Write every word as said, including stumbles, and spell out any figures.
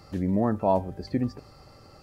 to be more involved with the students.